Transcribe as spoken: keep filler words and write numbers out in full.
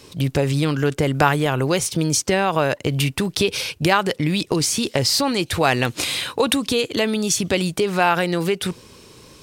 du pavillon de l'hôtel Barrière, le Westminster du Touquet, garde lui aussi son étoile. Au Touquet, la municipalité va rénover tout